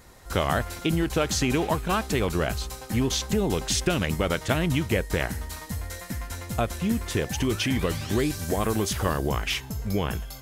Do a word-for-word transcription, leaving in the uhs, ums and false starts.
car in your tuxedo or cocktail dress. You'll still look stunning by the time you get there. A few tips to achieve a great waterless car wash. One,